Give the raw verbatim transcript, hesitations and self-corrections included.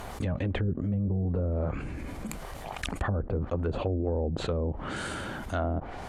you know, intermingled uh, part of, of this whole world. So uh,